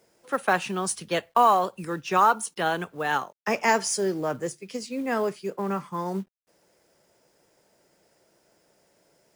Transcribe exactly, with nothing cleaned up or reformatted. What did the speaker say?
Professionals to get all your jobs done well. I absolutely love this because, you know, if you own a home,